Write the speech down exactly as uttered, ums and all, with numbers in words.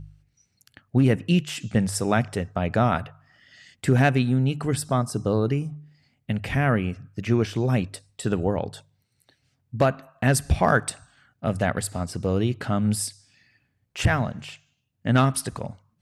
We have each been selected by God to have a unique responsibility and carry the Jewish light to the world. But as part of that responsibility comes challenge, an obstacle,